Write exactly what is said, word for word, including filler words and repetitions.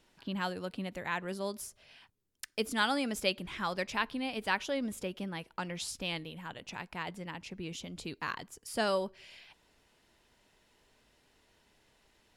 how they're looking at their ad results, it's not only a mistake in how they're tracking it, it's actually a mistake in like understanding how to track ads and attribution to ads. So